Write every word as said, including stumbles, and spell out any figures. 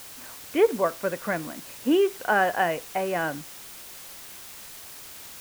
did work for the Kremlin. He's uh, a, a um,